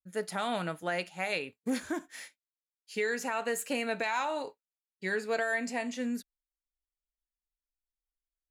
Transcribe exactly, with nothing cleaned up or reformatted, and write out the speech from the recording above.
the tone of like, hey, here's how this came about. Here's what our intentions.